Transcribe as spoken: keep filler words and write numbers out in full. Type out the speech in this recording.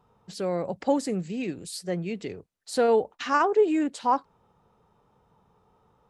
or opposing views than you do. So how do you talk